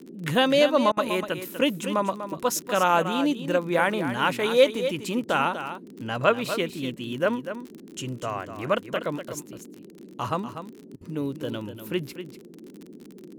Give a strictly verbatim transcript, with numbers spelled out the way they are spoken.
घ्रमेव मम एतत् फ़्रिज् मम उपस्करादीनि द्रव्याणि नाशयेत् इति चिन्ता न भविष्यति इति इदं चिन्तानिवर्तकम् अस्ति। अहं नूतनं फ़्रिज्